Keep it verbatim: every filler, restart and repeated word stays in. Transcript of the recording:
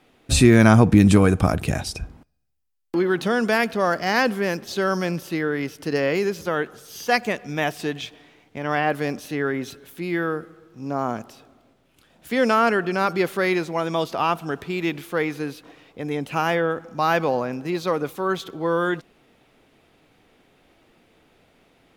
you, and I hope you enjoy the podcast. We return back to our Advent sermon series today. This is our second message in our Advent series, Fear Not. Fear not or do not be afraid is one of the most often repeated phrases in the entire Bible, and these are the first words